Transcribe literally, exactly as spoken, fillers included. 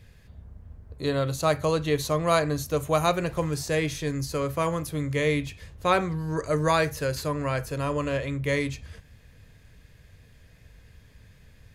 you know, the psychology of songwriting and stuff. We're having a conversation, so if I want to engage, if I'm a writer, songwriter, and I want to engage